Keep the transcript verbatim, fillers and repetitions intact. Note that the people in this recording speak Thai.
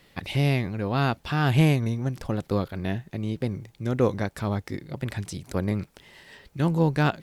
อาดแห้งหรือว่าผ้าแห้งนี่มันคนละตัวกันนะอันนี้เป็นโนโดะกับคาวากุก็เป็นคันจิตัวหนึ่งโนโกะกับ